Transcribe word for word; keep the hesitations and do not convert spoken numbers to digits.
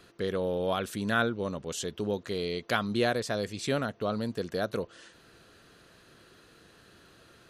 pero al final, bueno, pues se tuvo que cambiar esa decisión. Actualmente el teatro